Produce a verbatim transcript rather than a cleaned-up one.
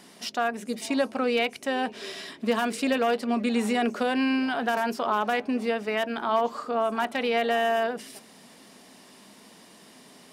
stark. Es gibt viele Projekte. Wir haben viele Leute mobilisieren können, daran zu arbeiten. Wir werden auch äh, materielle